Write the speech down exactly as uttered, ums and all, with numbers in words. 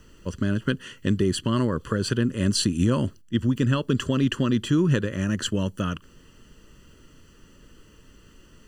Wealth Management, and Dave Spano, our president and C E O. If we can help in twenty twenty-two, head to annex wealth dot com.